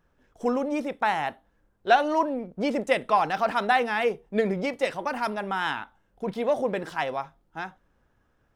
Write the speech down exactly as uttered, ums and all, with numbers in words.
คุณรุ่นยี่สิบแปดแล้วรุ่นยี่สิบเจ็ดก่อนนะเขาทำได้ไงหนึ่งถึงยี่สิบเจ็ดเขาก็ทำกันมาคุณคิดว่าคุณเป็นใครวะฮะ